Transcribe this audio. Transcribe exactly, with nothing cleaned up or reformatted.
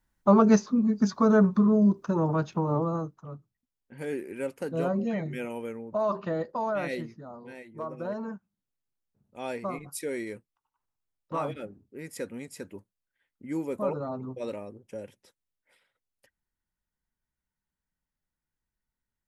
Oh, ma che, squ- che squadra brutta, no, facciamo un'altra. Eh, In realtà già Eh, un che paio mi è? erano venuti. Ok, ora ci Meglio, siamo. meglio, Va dai. bene? Vai, Vabbè, inizio io. Ah, vai, vai, inizia tu, inizia tu. Juve, colore quadrato. quadrato, certo.